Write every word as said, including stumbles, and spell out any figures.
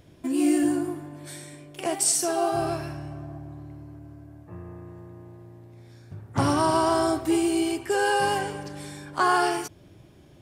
You get sore, I'll be good. I